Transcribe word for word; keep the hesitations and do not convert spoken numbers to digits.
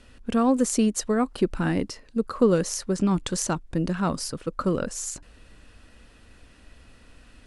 But all the seats were occupied. Lucullus was not to sup in the house of Lucullus.